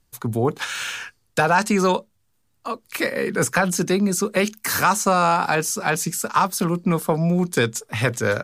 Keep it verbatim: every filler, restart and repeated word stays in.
Gebot. Da dachte ich so, okay, das ganze Ding ist so echt krasser, als, als ich es absolut nur vermutet hätte.